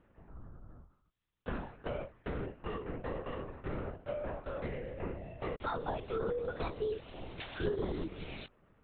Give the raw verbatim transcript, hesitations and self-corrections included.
All I do is look at these.